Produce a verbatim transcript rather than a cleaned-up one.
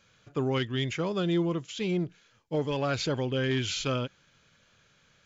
The Roy Green Show than you would have seen over the last several days uh,